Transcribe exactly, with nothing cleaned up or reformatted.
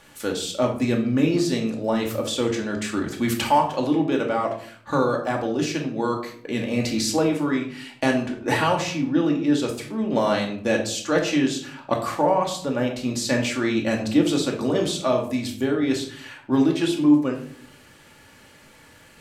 of the amazing life of Sojourner Truth. We've talked a little bit about her abolition work in anti-slavery and how she really is a through line that stretches across the nineteenth century and gives us a glimpse of these various religious movements